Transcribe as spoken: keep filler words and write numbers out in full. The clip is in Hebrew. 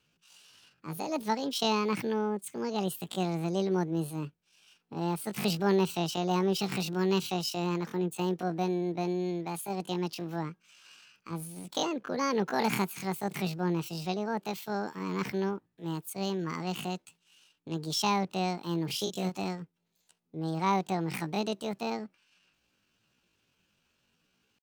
אז אלה דברים שאנחנו צריכים רגע להסתכל על זה, ללמוד מזה. לעשות חשבון נפש, אלה ימים של חשבון נפש, אנחנו נמצאים פה בין, בין, בעשרת ימי תשובה. אז כן, כולנו, כל אחד צריך לעשות חשבון נפש, ולראות איפה אנחנו מייצרים מערכת נגישה יותר, אנושית יותר, מהירה יותר, מכבדת יותר,